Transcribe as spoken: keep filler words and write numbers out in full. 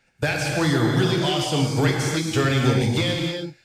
That's where your really awesome, great sleep journey will begin.